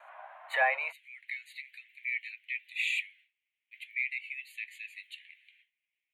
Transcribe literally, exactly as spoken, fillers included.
Chinese broadcasting company adapted the show, which made a huge success in China.